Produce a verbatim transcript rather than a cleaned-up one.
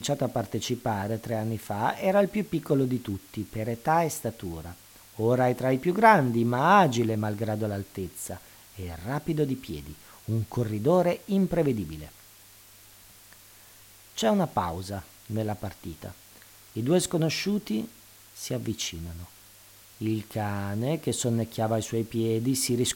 iniziato a partecipare tre anni fa era il più piccolo di tutti per età e statura. Ora è tra i più grandi, ma agile malgrado l'altezza e rapido di piedi, un corridore imprevedibile. C'è una pausa nella partita. I due sconosciuti si avvicinano. Il cane, che sonnecchiava ai suoi piedi, si riscuote